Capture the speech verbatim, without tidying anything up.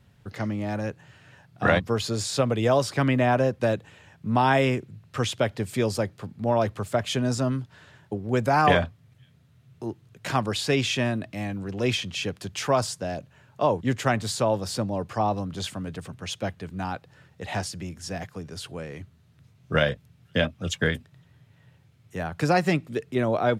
coming at it uh, right. versus somebody else coming at it that my perspective feels like pr- more like perfectionism without yeah. l- conversation and relationship to trust that, oh, you're trying to solve a similar problem just from a different perspective, not it has to be exactly this way. Right. Yeah, that's great. Yeah, because I think, that, you know, I